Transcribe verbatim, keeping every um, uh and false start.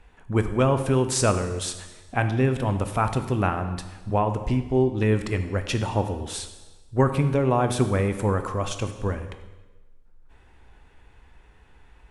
with well-filled cellars, and lived on the fat of the land, while the people lived in wretched hovels, working their lives away for a crust of bread.